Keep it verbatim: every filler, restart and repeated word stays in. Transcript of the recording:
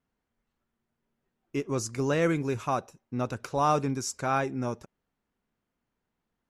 It was glaringly hot; not a cloud in the sky, not